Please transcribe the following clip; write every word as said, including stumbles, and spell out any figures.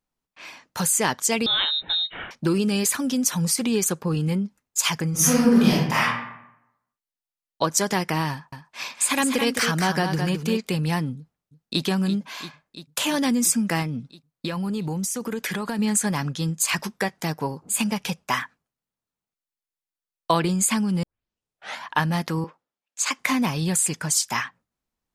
버스 앞자리 노인의 성긴 정수리에서 보이는 작은 숲이었다. 어쩌다가 사람들의 가마가 눈에 띌 때면 이경은 태어나는 순간 영혼이 몸속으로 들어가면서 남긴 자국 같다고 생각했다. 어린 상우는 아마도 착한 아이였을 것이다.